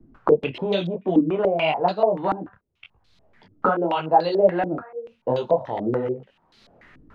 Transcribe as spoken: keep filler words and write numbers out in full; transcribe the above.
ก็ไปเที่ยวญี่ปุ่นนี่แหละแล้วก็แบบว่าก็นอนกันเล่นๆแล้วแบบเออก็ผอมเลย